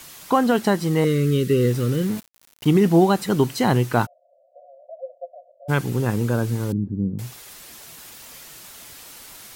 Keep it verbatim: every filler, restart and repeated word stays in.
특권 절차 진행에 대해서는 비밀 보호 가치가 높지 않을까 할 부분이 아닌가라는 생각은 드네요.